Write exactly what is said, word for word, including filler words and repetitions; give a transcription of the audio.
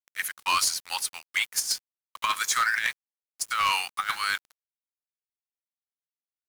if it closes multiple weeks above the two hundred day. So I would